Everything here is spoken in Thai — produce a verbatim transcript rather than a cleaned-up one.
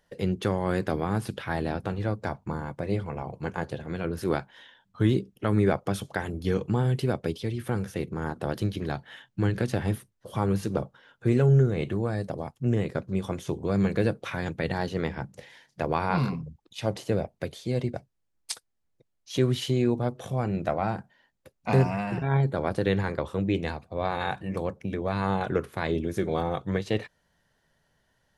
enjoy แต่ว่าสุดท้ายแล้วตอนที่เรากลับมาประเทศของเรามันอาจจะทำให้เรารู้สึกว่าเฮ้ยเรามีแบบประสบการณ์เยอะมากที่แบบไปเที่ยวที่ฝรั่งเศสมาแต่ว่าจริงๆแล้วมันก็จะให้ความรู้สึกแบบเฮ้ยเราเหนื่อยด้วยแต่ว่าเหนื่อยกับมีความสุขด้วยมันก็จะพากันไปได้ใช่ไหมครับแต่ว่าอืมชอบที่จะแบบไปเที่ยวที่แบบชิลๆพักผ่อนแต่ว่าอ่เดินได้าแต่ว่าจะเดินทางกับเครื่องบินนะครับเพราะว่ารถหรือว่ารถไฟรู้สึกว่าไม่ใช่